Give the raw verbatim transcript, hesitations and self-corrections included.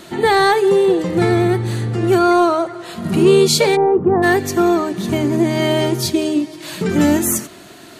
نایمه یا پیش تو که چی رسم